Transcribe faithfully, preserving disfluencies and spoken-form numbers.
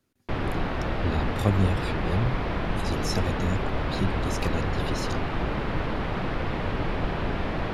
La première fut belle, mais ils s'arrêtèrent au pied d'une escalade difficile.